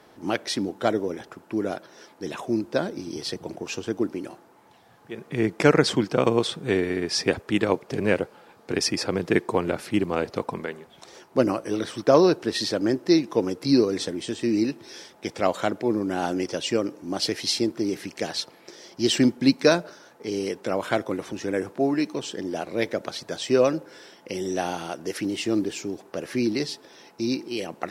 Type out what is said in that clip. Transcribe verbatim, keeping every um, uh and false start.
máximo cargo de la estructura de la Junta y ese concurso se culminó. Bien, eh, ¿qué resultados eh, se aspira a obtener precisamente con la firma de estos convenios? Bueno, el resultado es precisamente el cometido del servicio civil, que es trabajar por una administración más eficiente y eficaz. Y eso implica eh, trabajar con los funcionarios públicos en la recapacitación, en la definición de sus perfiles y, y a,